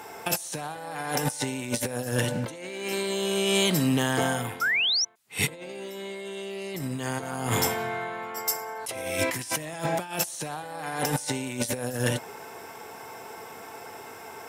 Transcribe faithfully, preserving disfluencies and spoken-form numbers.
outside and seize the day now. Hey now, take a step outside and seize the